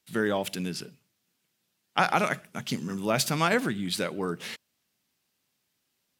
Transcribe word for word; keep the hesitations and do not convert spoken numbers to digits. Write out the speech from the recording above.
very often, is it? I, I, don't, I can't remember the last time I ever used that word.